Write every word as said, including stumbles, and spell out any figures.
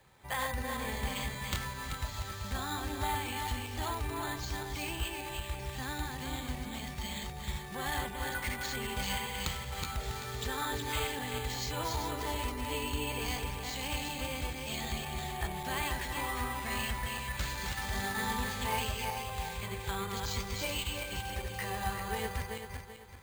All that you need, the girl with the